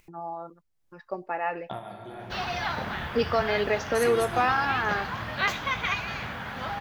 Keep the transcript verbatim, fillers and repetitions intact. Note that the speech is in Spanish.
no, no es comparable. Ah, claro. Y con el resto de Europa